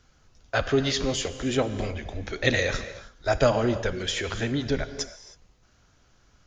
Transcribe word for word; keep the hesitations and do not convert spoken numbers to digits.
(Applaudissements sur plusieurs bancs du groupe L R.) La parole est à Monsieur Rémi Delatte.